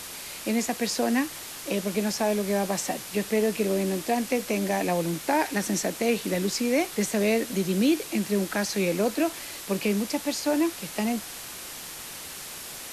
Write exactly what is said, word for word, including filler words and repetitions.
en esas personas eh, porque no sabe lo que va a pasar. Yo espero que el gobierno entrante tenga la voluntad, la sensatez y la lucidez de saber dirimir entre un caso y el otro, porque hay muchas personas que están en